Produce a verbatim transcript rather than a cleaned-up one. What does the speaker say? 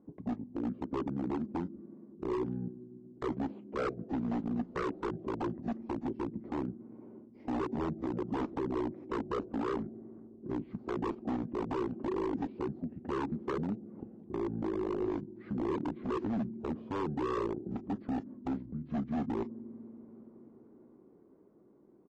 Thanks for getting me anything. Um, I just started getting it in the five times I went to get someplace like the train. So at one point my girlfriend wanted to start back away, and she found us going to rent uh, the San Fukitaraki family, and uh, she went and she said, hey, I saw in the, in the picture, there's B J J there.